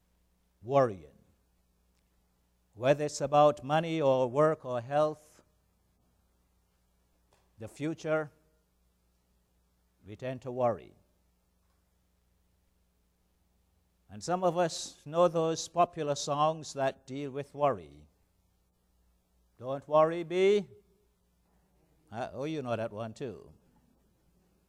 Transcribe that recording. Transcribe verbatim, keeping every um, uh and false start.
worrying. Whether it's about money or work or health, the future, we tend to worry. And some of us know those popular songs that deal with worry. Don't worry, be. Uh, oh, you know that one too.